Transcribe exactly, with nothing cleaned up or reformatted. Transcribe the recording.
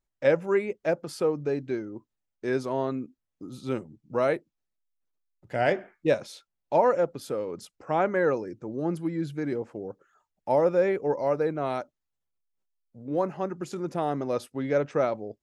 every episode they do is on Zoom, right? Okay. Yes. Our episodes, primarily the ones we use video for, are they or are they not one hundred percent of the time, unless we got to travel,